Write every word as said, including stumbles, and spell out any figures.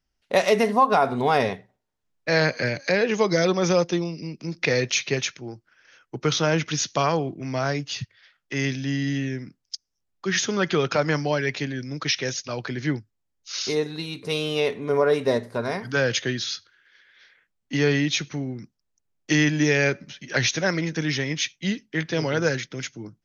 É, é de advogado, não é? É, é, é advogado, mas ela tem um, um, um catch, que é tipo, o personagem principal, o Mike, ele. Costume daquilo, aquela memória que ele nunca esquece da o que ele viu. Ele tem é, memória idética, né? Idética, isso. E aí, tipo, ele é extremamente inteligente e ele tem memória Uhum. idética. Então, tipo,